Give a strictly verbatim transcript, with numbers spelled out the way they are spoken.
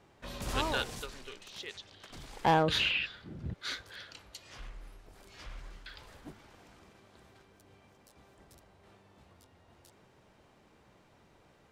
But oh. that doesn't do shit. Else.